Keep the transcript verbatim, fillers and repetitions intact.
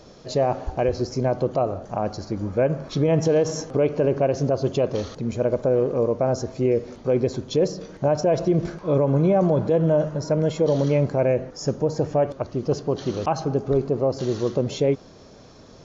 Aceea are susținerea totală a acestui guvern și, bineînțeles, proiectele care sunt asociate Timișoara Capitală Europeană să fie proiect de succes. În același timp, România modernă înseamnă și o Românie în care să poți să faci activități sportive. Astfel de proiecte vreau să dezvoltăm și aici.